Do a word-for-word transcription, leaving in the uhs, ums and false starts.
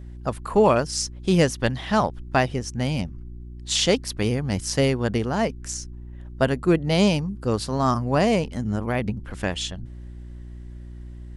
Of course, he has been helped by his name. Shakespeare may say what he likes, but a good name goes a long way in the writing profession.